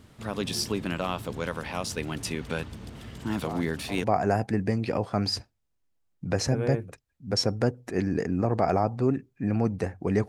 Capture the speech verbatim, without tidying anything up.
Probably just sleeping it off at whatever house they went to, but I have a weird feel. أربع ألعاب للبنج أو خمسة. تمام. بثبت بثبت ال- الأربع ألعاب دول لمدة وليكن